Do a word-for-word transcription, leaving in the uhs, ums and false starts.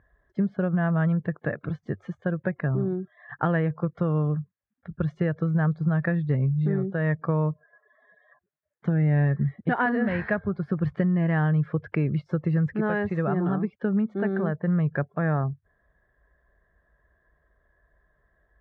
tím srovnáváním, tak to je prostě cesta do pekel. Mm. Ale jako to, to prostě já to znám, to zná každý, že jo, mm. to je jako, to je, no i v tom make-upu, to jsou prostě nereální fotky, víš co, ty ženský no, pak přijdou a mohla no. bych to mít mm. takhle, ten make-up a já.